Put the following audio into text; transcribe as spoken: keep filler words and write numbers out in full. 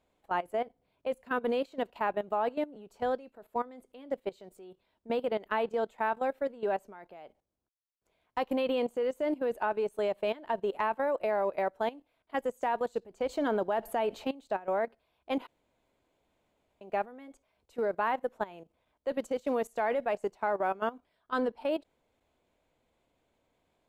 it. Its combination of cabin volume, utility, performance, and efficiency make it an ideal traveler for the U S market. A Canadian citizen who is obviously a fan of the Avro Aero airplane has established a petition on the website change dot org and government to revive the plane. The petition was started by Sitar Romo on the page